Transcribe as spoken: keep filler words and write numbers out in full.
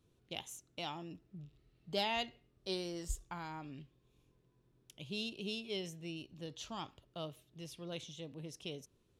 Yes. Um, Dad is, um, he, he is the, the Trump of this relationship with his kids.